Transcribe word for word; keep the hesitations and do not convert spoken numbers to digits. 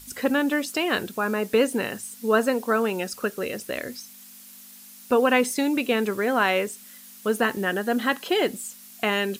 couldn't understand why my business wasn't growing as quickly as theirs. But what I soon began to realize was that none of them had kids, and